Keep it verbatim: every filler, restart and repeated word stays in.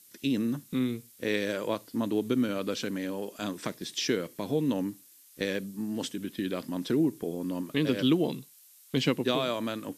in mm. eh, och att man då bemödar sig med att äh, faktiskt köpa honom eh, måste ju betyda att man tror på honom. Det är inte ett eh, lån. Men köpa på. Ja, ja, men och